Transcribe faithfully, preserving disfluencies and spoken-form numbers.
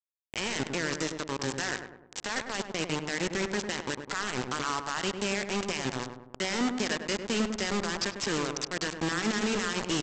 And irresistible dessert. Start by saving thirty-three percent with Prime on all body care and dental. Then get a fifteen stem bunch of tulips for just nine ninety-nine each.